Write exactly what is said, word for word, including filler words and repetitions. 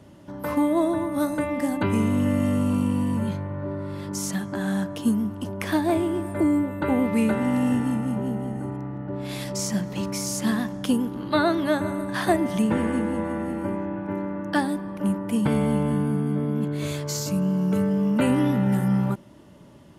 Ko ang gabi sa aking ika'y uuwi, sabik sa'king mga halik at ngiting.